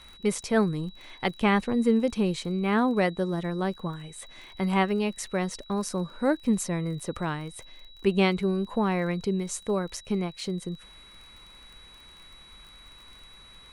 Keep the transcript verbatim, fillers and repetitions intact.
Miss Tilney, at Catherine's invitation, now read the letter likewise, and having expressed also her concern and surprise, began to inquire into Miss Thorpe's connections and